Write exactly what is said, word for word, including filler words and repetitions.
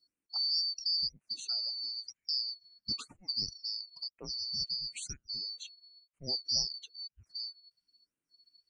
four point